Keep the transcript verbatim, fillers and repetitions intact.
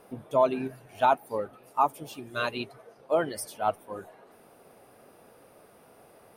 Dolly Radford after she married Ernest Radford.